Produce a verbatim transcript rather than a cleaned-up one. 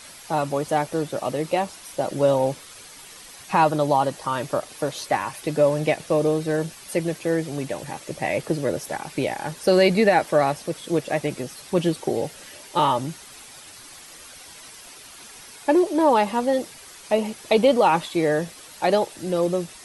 uh, voice actors or other guests that will have an allotted time for, for staff to go and get photos or signatures, and we don't have to pay because we're the staff. Yeah. So they do that for us, which, which I think is, which is cool. Um, I don't know. I haven't, I, I did last year. I don't know the